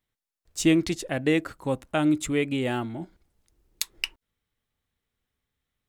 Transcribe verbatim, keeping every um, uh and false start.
Chieng' tich adek koth ang' chwe gi yamo